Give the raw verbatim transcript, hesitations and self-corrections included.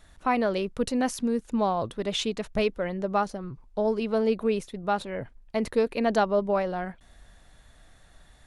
Finally, put in a smooth mold with a sheet of paper in the bottom, all evenly greased with butter, and cook in a double boiler.